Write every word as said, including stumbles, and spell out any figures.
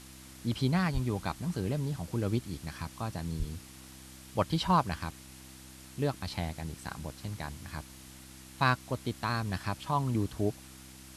อี พี หน้ายังอยู่กับหนังสือเล่มนี้ของคุณรวิทย์อีกนะครับก็จะมีบทที่ชอบนะครับเลือกมาแชร์กันอีกสามบทเช่นกันนะครับฝากกดติดตามนะครับช่อง YouTube